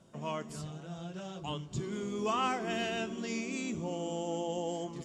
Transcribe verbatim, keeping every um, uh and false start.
Hearts unto our heavenly home.